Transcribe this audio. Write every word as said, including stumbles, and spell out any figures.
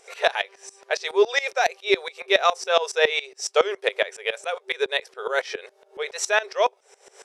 pickaxe. Actually, we'll leave that here. We can get ourselves a stone pickaxe, I guess. That would be the next progression. Wait, did sand drop?